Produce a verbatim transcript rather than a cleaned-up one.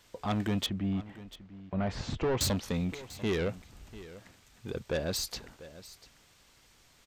I'm going to be, when I store something here, the best,